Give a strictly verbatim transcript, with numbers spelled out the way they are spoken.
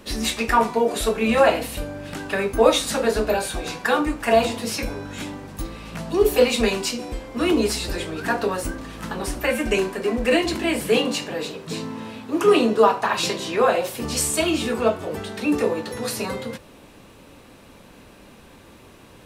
Preciso explicar um pouco sobre o I O F, que é o Imposto sobre as Operações de Câmbio, Crédito e Seguros. Infelizmente, no início de dois mil e quatorze, a nossa presidenta deu um grande presente pra gente, incluindo a taxa de I O F de seis vírgula trinta e oito por cento